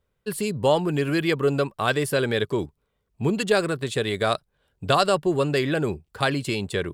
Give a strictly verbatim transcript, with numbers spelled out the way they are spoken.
LC bomb నిర్వీర్య బృందం ఆదేశాల మేరకు ముందు జాగ్రత్త చర్యగా దాదాపు వంద ఇళ్లను ఖాళీ చేయించారు.